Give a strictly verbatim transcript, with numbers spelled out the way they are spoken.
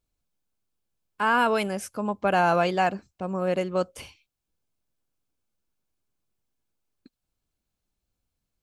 Ah, bueno, es como para bailar, para mover el bote.